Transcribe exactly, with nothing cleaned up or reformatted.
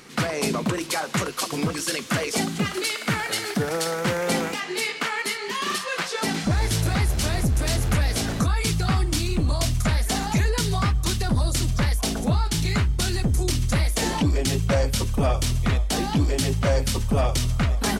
Babe, I really gotta put a couple niggas in their place. You got me burning, got me burning up with you. Press, press, press, press, press. Cardi don't need more press. Kill them all, put them hoes to rest. Walk in bulletproof vest. Do anything for club. They do anything for club. My